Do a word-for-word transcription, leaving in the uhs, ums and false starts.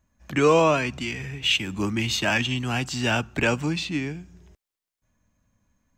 Brother, chegou mensagem no WhatsApp pra você.